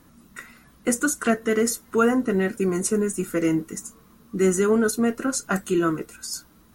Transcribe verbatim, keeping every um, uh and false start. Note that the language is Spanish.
Estos cráteres pueden tener dimensiones diferentes, desde unos metros a kilómetros.